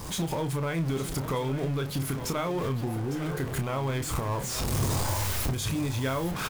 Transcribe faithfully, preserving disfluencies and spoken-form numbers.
nog overeind durft te komen omdat je vertrouwen een behoorlijke knauw heeft gehad. Misschien is jouw